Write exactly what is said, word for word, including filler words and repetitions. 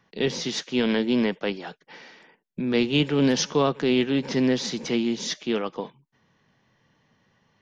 ez zizkion egin epaiak, begirunezkoak iruditzen ez zitzaizkiolako.